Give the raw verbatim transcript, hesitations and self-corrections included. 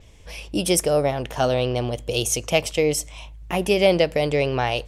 You just go around coloring them with basic textures. I did end up rendering my